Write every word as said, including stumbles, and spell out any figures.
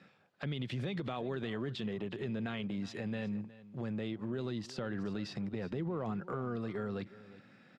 I mean, if you think about where they originated in the nineties, and then when they really started releasing, yeah, they were on early, early